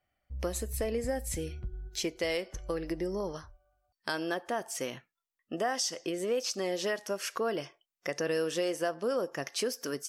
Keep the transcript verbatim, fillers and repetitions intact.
По социализации читает Ольга Белова. Аннотация. Даша – извечная жертва в школе, которая уже и забыла, как чувствовать